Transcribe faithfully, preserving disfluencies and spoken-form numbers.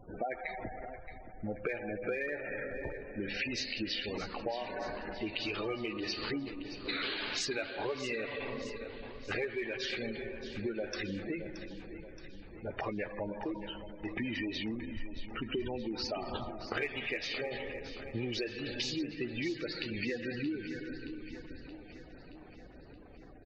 Pâques, mon Père, mon Père, le Fils qui est sur la croix et qui remet l'Esprit, c'est la première révélation de la Trinité, la première Pentecôte, et puis Jésus, tout au long de sa prédication, nous a dit qui était Dieu parce qu'il vient de Dieu.